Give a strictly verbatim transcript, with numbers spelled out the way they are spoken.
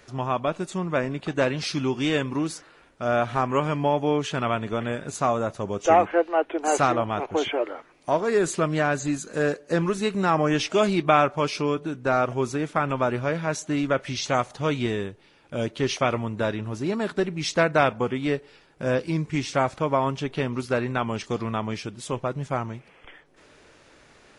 محبتتون و اینی که در این شلوغی امروز همراه ما و شنوندگان سعادت آباد شدید. در خدمتتون هستم. سلامت باشید. خوشحالم. آقای اسلامی عزیز، امروز یک نمایشگاهی برپا شد در حوزه فناوری‌های هسته‌ای و پیشرفت‌های کشورمون در این حوزه. یه مقداری بیشتر درباره این پیشرفت‌ها و آنچه که امروز در این نمایشگاه رونمایی شده صحبت می‌فرمایید؟